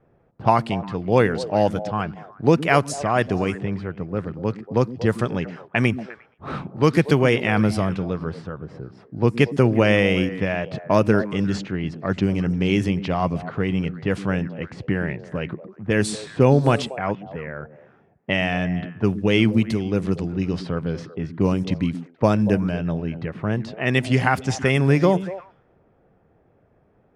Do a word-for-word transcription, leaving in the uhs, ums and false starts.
talking to lawyers all the time. Look outside the way things are delivered. Look, look differently. I mean, look at the way Amazon delivers services. Look at the way that other industries are doing an amazing job of creating a different experience. Like, there's so much out there, and the way we deliver the legal service is going to be fundamentally different. And if you have to stay in legal,